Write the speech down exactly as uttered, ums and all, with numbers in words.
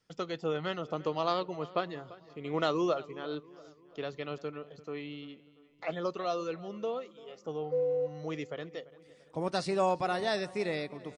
Esto que echo de menos, tanto Málaga como España, sin ninguna duda. Al final, quieras que no, estoy, estoy en el otro lado del mundo y es todo muy diferente. ¿Cómo te has ido para allá? Es decir, eh, con tu